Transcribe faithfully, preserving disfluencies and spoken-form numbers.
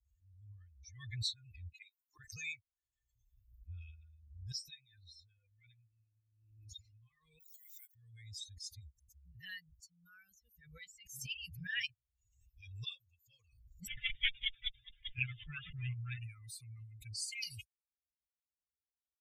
Laura Jorgensen and Kate Brickley. Uh, this thing is uh, running tomorrow through February sixteenth. Uh, tomorrow through February sixteenth, right. I love the photo. And of course we're on radio, so no one can see